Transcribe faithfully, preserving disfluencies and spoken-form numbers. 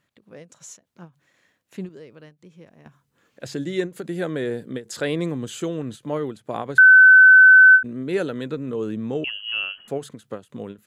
det kunne være interessant at finde ud af, hvordan det her er. Altså lige inden for det her med, med træning og motion, småøvelse på arbejds, mere eller mindre noget imod forskningsspørgsmål.